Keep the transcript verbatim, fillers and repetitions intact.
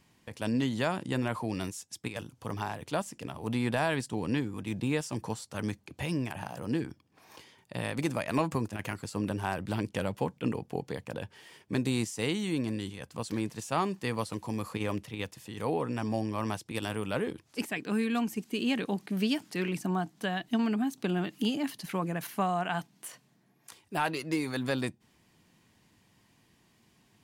utveckla nya generationens spel på de här klassikerna. Och det är ju där vi står nu och det är det som kostar mycket pengar här och nu. Eh, vilket var en av punkterna kanske som den här blanka rapporten då påpekade. Men det i sig är ju ingen nyhet. Vad som är intressant är vad som kommer ske om tre till fyra år när många av de här spelen rullar ut. Exakt, och hur långsiktig är du? Och vet du liksom att ja, men de här spelen är efterfrågade för att... Nej, det, det är väl väldigt...